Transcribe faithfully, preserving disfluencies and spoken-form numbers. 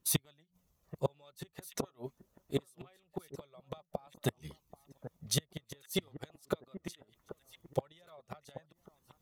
ଆସିଗଲି ଓ ମଝି କ୍ଷେତ୍ରରୁ ଇସମାଇଲଙ୍କୁ ଏକ ଲମ୍ବା ପାସ୍ ଦେଲି, ଯିଏକି ଜେସି ଓଭେନ୍ସଙ୍କ ଗତିରେ ପଡ଼ିଆର ଅଧା ଯାଏଁ